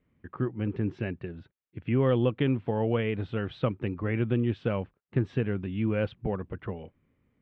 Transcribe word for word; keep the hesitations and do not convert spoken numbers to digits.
Recruitment incentives. If you are looking for a way to serve something greater than yourself, consider the U S Border Patrol.